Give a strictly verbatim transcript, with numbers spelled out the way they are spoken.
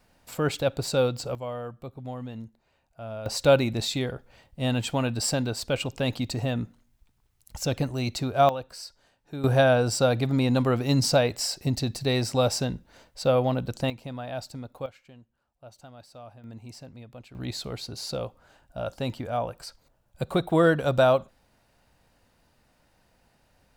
first episodes of our Book of Mormon uh, study this year, and I just wanted to send a special thank you to him. Secondly, to Alex, who has uh, given me a number of insights into today's lesson. So I wanted to thank him. I asked him a question last time I saw him, and he sent me a bunch of resources. So uh, thank you, Alex. A quick word about